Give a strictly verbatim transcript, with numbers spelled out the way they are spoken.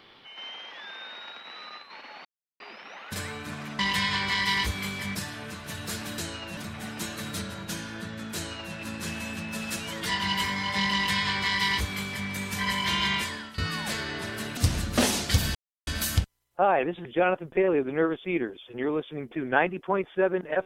Hi, this is Jonathan Paley of the Nervous Eaters, and you're listening to ninety point seven F